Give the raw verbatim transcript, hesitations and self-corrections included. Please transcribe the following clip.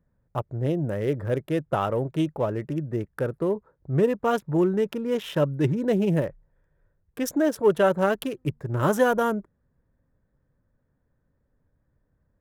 अपने नए घर के तारों की क्वॉलिटी देखकर तो मेरे पास बोलने के लिए शब्द ही नहीं हैं। किसने सोचा था कि इतना ज़्यादा अंत